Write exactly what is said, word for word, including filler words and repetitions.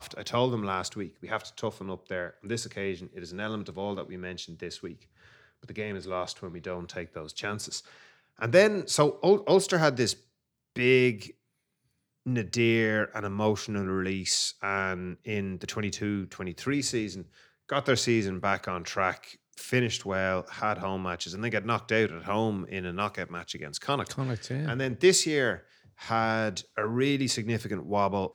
I told them last week, we have to toughen up there. On this occasion, it is an element of all that we mentioned this week. But the game is lost when we don't take those chances. And then, so Ul- Ulster had this big nadir and emotional release, and in the twenty-two twenty-three season, got their season back on track, finished well, had home matches, and then get knocked out at home in a knockout match against Connacht. Connacht, yeah. And then this year had a really significant wobble